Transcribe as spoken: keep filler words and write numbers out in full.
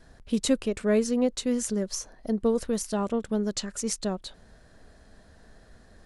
He took it, raising it to his lips, and both were startled when the taxi stopped.